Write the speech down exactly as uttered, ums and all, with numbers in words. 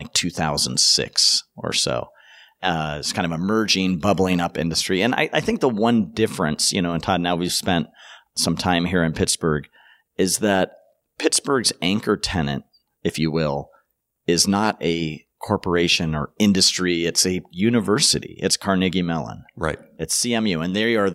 like two thousand six or so. Uh, it's kind of emerging, bubbling up industry. And I, I think the one difference, you know, and Todd, now we've spent some time here in Pittsburgh, is that Pittsburgh's anchor tenant, if you will, is not a corporation or industry. It's a university. It's Carnegie Mellon. Right. It's C M U. And they are